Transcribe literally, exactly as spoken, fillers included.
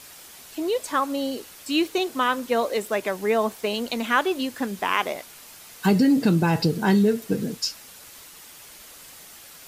Can you tell me, do you think mom guilt is like a real thing, and how did you combat it? I didn't combat it. I lived with it.